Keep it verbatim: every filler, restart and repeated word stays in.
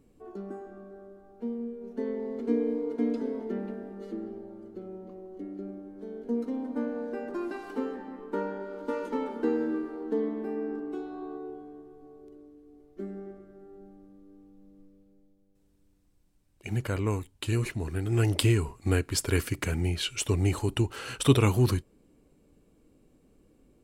Είναι καλό και όχι μόνο, είναι αναγκαίο να επιστρέφει κανείς στον ήχο του, στο τραγούδι